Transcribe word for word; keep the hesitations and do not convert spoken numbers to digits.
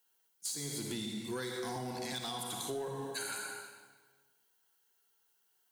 seems to be great on and off the court.